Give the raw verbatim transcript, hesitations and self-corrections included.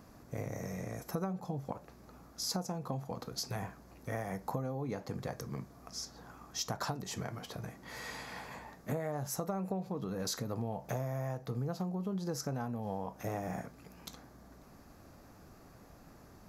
えー、サザンコンフォート、サザンコンフォートですね。えー、これをやってみたいと思います。舌噛んでしまいましたね。えー、サザンコンフォートですけども、えー、と皆さんご存知ですかね、あの、え